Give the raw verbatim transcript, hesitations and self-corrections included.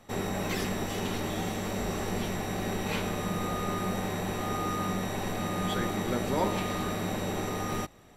شايفين لابزون